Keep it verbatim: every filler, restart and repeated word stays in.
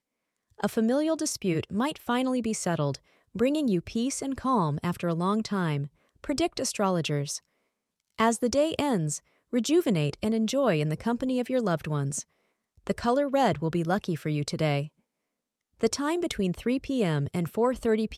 A familial dispute might finally be settled, bringing you peace and calm after a long time, predict astrologers. As the day ends, rejuvenate and enjoy in the company of your loved ones. The color red will be lucky for you today. The time between three p m and four thirty p m